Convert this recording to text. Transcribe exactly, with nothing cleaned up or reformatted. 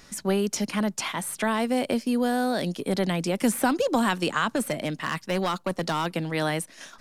this way to kind of test drive it, if you will, and get an idea. Because some people have the opposite impact. They walk with a dog and realize,